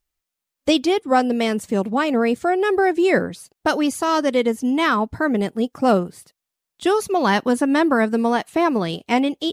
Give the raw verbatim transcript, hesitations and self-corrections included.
They did run the Mansfield Winery for a number of years, but we saw that it is now permanently closed. Jules Mallette was a member of the Mallette family, and in eighteen